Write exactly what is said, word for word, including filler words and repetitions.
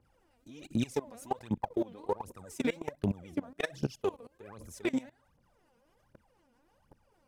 И если мы посмотрим по поводу роста населения, то мы видим опять же, что прирост населения